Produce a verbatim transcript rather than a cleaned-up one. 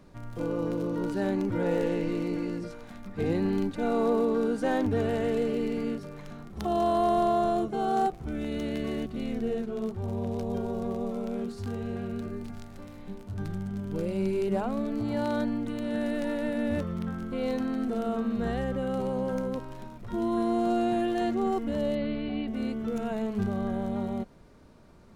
Bulls and grays, pintos and bays, all the pretty little horses. Way down yonder in the meadow, poor little baby crying, Mom.